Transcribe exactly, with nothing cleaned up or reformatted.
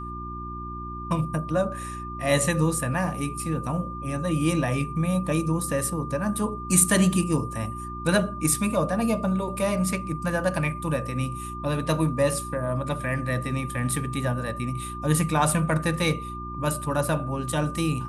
मतलब ऐसे दोस्त है ना, एक चीज बताऊं, या तो ये लाइफ में कई दोस्त ऐसे होते हैं ना जो इस तरीके के होते हैं। मतलब इसमें क्या होता है ना कि अपन लोग क्या है, इनसे इतना ज्यादा कनेक्ट तो रहते नहीं, मतलब इतना कोई बेस्ट मतलब फ्रेंड रहते नहीं, फ्रेंडशिप इतनी ज्यादा रहती नहीं। और जैसे क्लास में पढ़ते थे, बस थोड़ा सा बोलचाल थी,